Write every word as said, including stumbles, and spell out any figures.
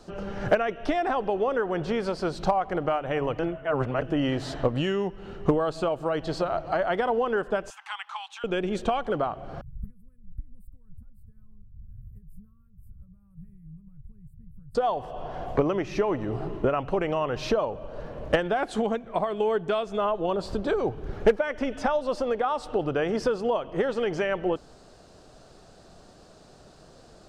And I can't help but wonder when Jesus is talking about, hey, look, these of you who are self-righteous, I, I got to wonder if that's the kind of culture that he's talking about. Self, but let me show you that I'm putting on a show. And that's what our Lord does not want us to do. In fact, he tells us in the gospel today, he says, look, here's an example of